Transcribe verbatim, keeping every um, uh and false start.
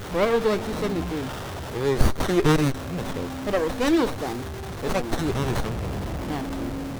Where would you like two seventy-three? It was two eighty. But it was Samuel's gun. It's like two eighty something. Yeah.